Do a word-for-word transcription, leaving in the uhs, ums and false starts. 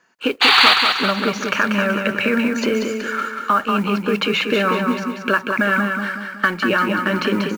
Hitchcock's longest cameo appearances are in his British films Black Man and Young and Independent.